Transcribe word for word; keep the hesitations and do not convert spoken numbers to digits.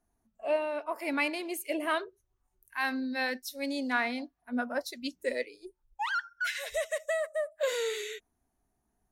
Uh, okay, my name is Ilham. I'm uh, twenty-nine. I'm about to be thirty.